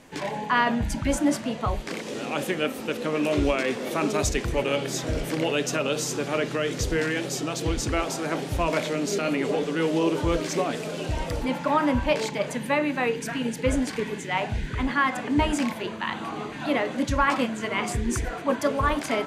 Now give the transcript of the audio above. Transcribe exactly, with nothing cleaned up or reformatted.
um, to business people? I think they've, they've come a long way. Fantastic products. From what they tell us, they've had a great experience, and that's what it's about, so they have a far better understanding of what the real world of work is like. They've gone and pitched it to very, very experienced business people today and had amazing feedback. You know, the dragons, in essence, were delighted